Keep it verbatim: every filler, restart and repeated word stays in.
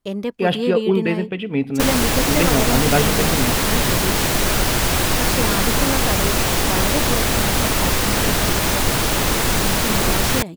എന്റെ പുതിയ acho que um വീടിനായി desempreendimento, ചില né? മികച്ച Bem não, a wiring unidade de ഉപയോഗിക്കുമെന്ന് empreendimento. ഞാൻ പ്രതീക്ഷിച്ചു. പക്ഷെ അടുത്തുള്ള കടയിൽ വളരെ കുറച്ച് മാത്രം കസ്റ്റമൈസ് ചെയ്ത സെറ്റപ്പ് കണ്ടപ്പോൾ എനിക്ക് നിരാശയായി.